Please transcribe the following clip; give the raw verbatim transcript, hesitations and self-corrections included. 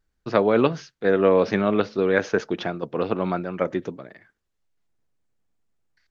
tus abuelos, pero si no lo estuvieras escuchando, por eso lo mandé un ratito para allá.